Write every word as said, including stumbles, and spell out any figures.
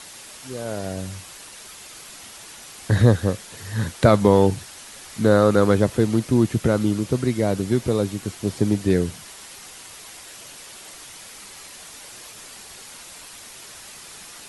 Ah, tá bom. Não, não, mas já foi muito útil pra mim. Muito obrigado, viu, pelas dicas que você me deu.